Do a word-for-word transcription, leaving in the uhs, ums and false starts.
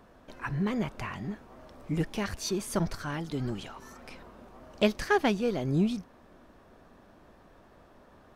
à Manhattan, le quartier central de New York. Elle travaillait la nuit